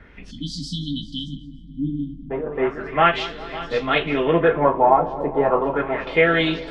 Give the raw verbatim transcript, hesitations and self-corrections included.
Bigger base as much. It might need a little bit more launch to get a little bit more carry.